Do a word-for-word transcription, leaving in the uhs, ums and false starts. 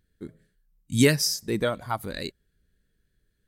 yes, they don't have a